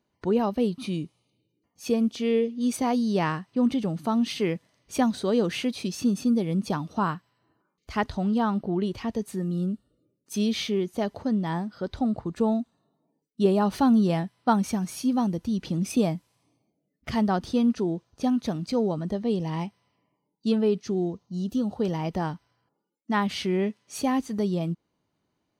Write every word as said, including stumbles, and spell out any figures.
不要畏惧。先知依撒意亚用这种方式向所有失去信心的人讲话，他同样鼓励他的子民，即使在困难和痛苦中，也要放眼望向希望的地平线，看到天主将拯救我们的未来，因为主一定会来的。那时瞎子的眼